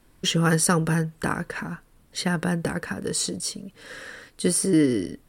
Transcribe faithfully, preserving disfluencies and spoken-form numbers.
不喜欢上班打卡下班打卡的事情，就是